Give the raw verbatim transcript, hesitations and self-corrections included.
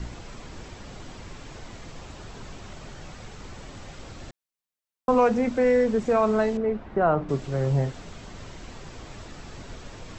Technology पे जैसे online में क्या सोच रहे हैं?